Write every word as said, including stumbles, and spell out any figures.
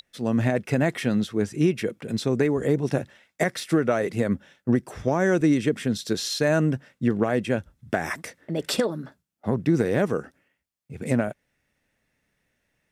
Muslim had connections with Egypt, and so they were able to extradite him, require the Egyptians to send Urijah back. And they kill him. Oh, do they ever? In a